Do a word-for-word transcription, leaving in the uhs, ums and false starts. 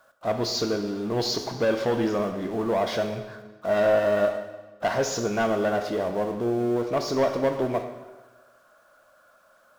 ابص للنص الكوبايه الفاضي زي ما بيقولوا، عشان احس بالنعمه اللي انا فيها برضو، وفي نفس الوقت برضو ما